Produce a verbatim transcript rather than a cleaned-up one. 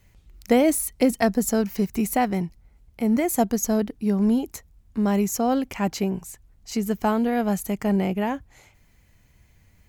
This is episode fifty-seven. In this episode, you'll meet Marisol Catchings. She's the founder of Azteca Negra.